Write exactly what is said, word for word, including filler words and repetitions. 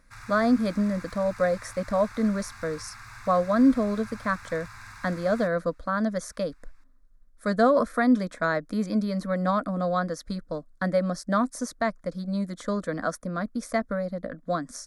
Lying hidden in the tall brakes, they talked in whispers, while one told of the capture and the other of a plan of escape. For though a friendly tribe, these Indians were not Onawandah's people, and they must not suspect that he knew the children, else they might be separated at once.